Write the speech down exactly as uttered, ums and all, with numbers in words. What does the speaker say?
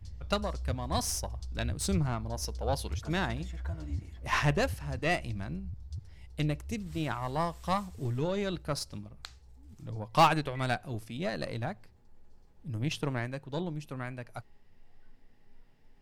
تعتبر كمنصة، لأن اسمها منصة تواصل اجتماعي، هدفها دائما انك تبني علاقة ولويال كاستمر، اللي هو قاعدة عملاء أوفياء لإلك، انهم يشتروا من عندك وضلوا يشتروا من عندك أكثر.